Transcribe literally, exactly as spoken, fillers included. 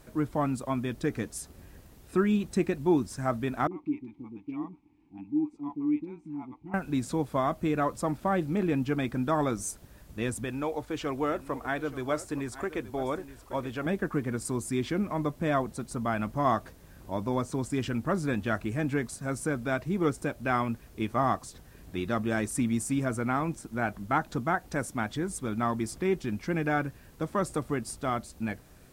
refunds on their tickets. Three ticket booths have been allocated for the job, and booth operators have apparently so far paid out some five million Jamaican dollars. There's been no official word from either the West Indies Cricket Board or the Jamaica Cricket Association on the payouts at Sabina Park, although Association President Jackie Hendricks has said that he will step down if asked. The W I C B C has announced that back-to-back test matches will now be staged in Trinidad. The first of which starts next